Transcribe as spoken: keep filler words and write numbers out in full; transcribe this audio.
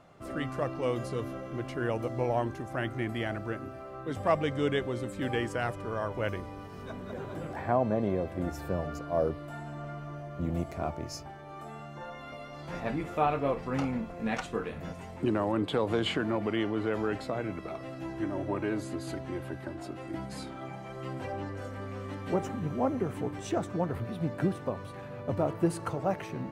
Three truckloads of material that belonged to Frank and Indiana Britton. It was probably good it was a few days after our wedding. How many of these films are unique copies? Have you thought about bringing an expert in? You know, until this year, nobody was ever excited about it. You know, what is the significance of these? What's wonderful, just wonderful, gives me goosebumps about this collection